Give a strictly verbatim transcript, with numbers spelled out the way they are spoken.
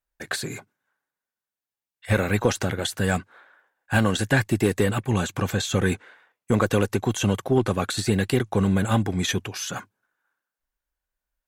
eksii. Herra rikostarkastaja, hän on se tähtitieteen apulaisprofessori, jonka te olette kutsunut kuultavaksi siinä Kirkkonummen ampumisjutussa.